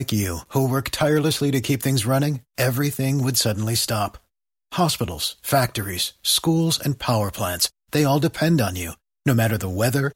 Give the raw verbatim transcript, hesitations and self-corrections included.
like you, who work tirelessly to keep things running, everything would suddenly stop. Hospitals, factories, schools, and power plants, they all depend on you. No matter the weather,